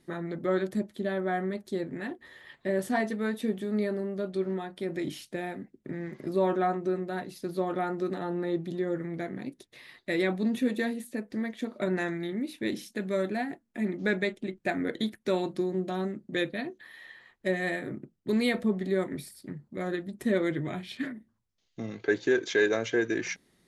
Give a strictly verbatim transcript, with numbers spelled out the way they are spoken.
Ben de böyle tepkiler vermek yerine e, sadece böyle çocuğun yanında durmak ya da işte m, zorlandığında işte zorlandığını anlayabiliyorum demek. E, ya bunu çocuğa hissettirmek çok önemliymiş ve işte böyle hani bebeklikten böyle ilk doğduğundan beri e, bunu yapabiliyormuşsun. Böyle bir teori var. Hmm, peki şeyden şey değişiyor.